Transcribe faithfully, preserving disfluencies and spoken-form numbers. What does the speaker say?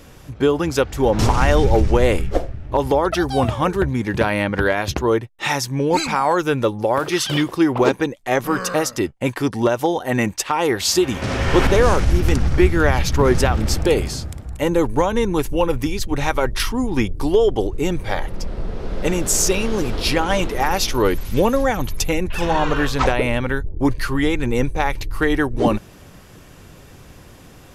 Buildings up to a mile away. A larger one hundred meter diameter asteroid has more power than the largest nuclear weapon ever tested and could level an entire city. But there are even bigger asteroids out in space, and a run-in with one of these would have a truly global impact. An insanely giant asteroid, one around ten kilometers in diameter, would create an impact crater one